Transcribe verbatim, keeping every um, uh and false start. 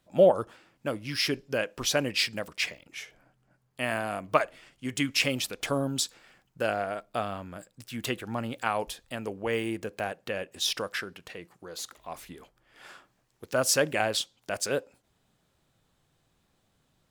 more. No, you should, that percentage should never change. Um, but you do change the terms, the um, you take your money out, and the way that that debt is structured to take risk off you. With that said, guys, that's it.